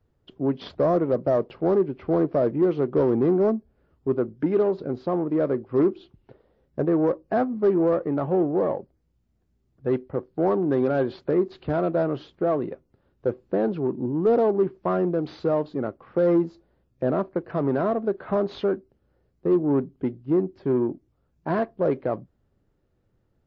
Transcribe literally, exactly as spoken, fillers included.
which started about twenty to twenty-five years ago in England with the Beatles and some of the other groups, and they were everywhere in the whole world. They performed in the United States, Canada, and Australia. The fans would literally find themselves in a craze, and after coming out of the concert, they would begin to act like a